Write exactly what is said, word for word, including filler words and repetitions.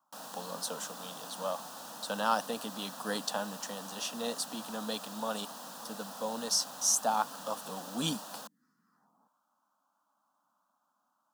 on social media as well. So now I think it'd be a great time to transition it, speaking of making money, to the bonus stock of the week.